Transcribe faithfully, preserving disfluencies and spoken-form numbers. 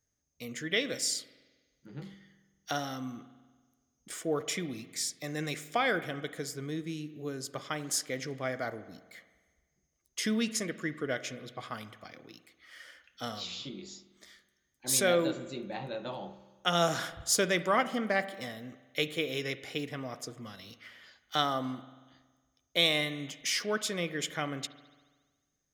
Andrew Davis mm-hmm. um, for two weeks. And then they fired him because the movie was behind schedule by about a week. Two weeks into pre-production, it was behind by a week. Um, Jeez. I mean, so, that doesn't seem bad at all. Uh, so they brought him back in, a k a they paid him lots of money. Um, and Schwarzenegger's commentary